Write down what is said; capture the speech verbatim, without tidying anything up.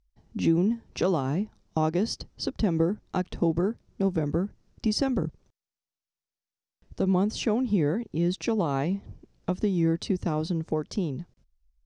June, July, August, September, October, November, December. The month shown here is July of the year two thousand fourteen.